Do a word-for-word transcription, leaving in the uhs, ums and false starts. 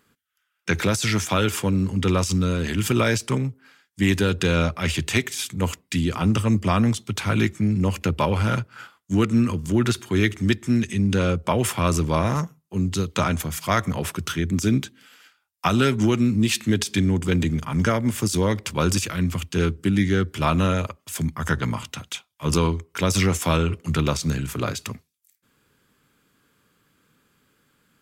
Der klassische Fall von unterlassener Hilfeleistung. Weder der Architekt noch die anderen Planungsbeteiligten noch der Bauherr wurden, obwohl das Projekt mitten in der Bauphase war und da einfach Fragen aufgetreten sind, alle wurden nicht mit den notwendigen Angaben versorgt, weil sich einfach der billige Planer vom Acker gemacht hat. Also klassischer Fall unterlassene Hilfeleistung.